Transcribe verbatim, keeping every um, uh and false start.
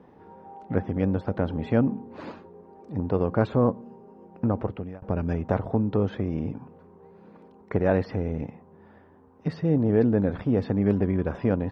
recibiendo esta transmisión. En todo caso, una oportunidad para meditar juntos y crear ese, ese nivel de energía, ese nivel de vibraciones